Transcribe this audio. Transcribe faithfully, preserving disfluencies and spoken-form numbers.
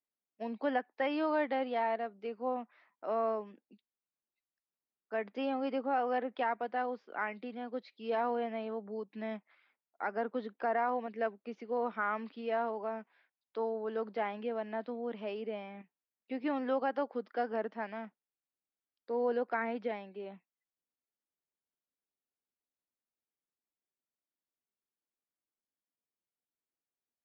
उनको लगता ही होगा डर यार। अब देखो आ, करती होंगी, देखो अगर क्या पता उस आंटी ने कुछ किया हो या नहीं, वो भूत ने अगर कुछ करा हो, मतलब किसी को हार्म किया होगा, तो वो लोग जाएंगे, वरना तो वो रह ही रहे हैं। क्योंकि उन लोगों का तो खुद का घर था ना, तो वो लोग कहाँ ही जाएंगे।